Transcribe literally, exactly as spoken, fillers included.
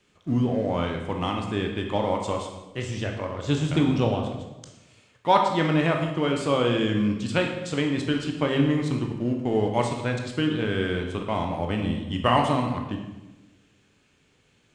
Udover for den andres, det, det er godt odds også. Det synes jeg er godt odds. Jeg synes, ja. Det er ugens overraskelse. Godt, jamen her fik du altså øh, de tre sædvanlige spiltip fra Elming, som du kan bruge på Odds og Danske Spil. Øh, så er det bare om at hoppe ind i, i browseren og klikke